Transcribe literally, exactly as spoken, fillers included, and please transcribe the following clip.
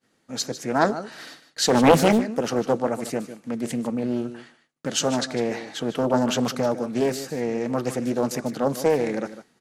excepcional, se lo merecen, pero sobre todo por la afición. veinticinco mil personas que, sobre todo cuando nos hemos quedado con diez, eh, hemos defendido once contra once.